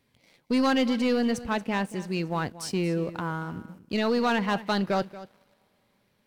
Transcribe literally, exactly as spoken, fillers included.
we wanted to do in this podcast is we want to, um, you know, we want to have fun girl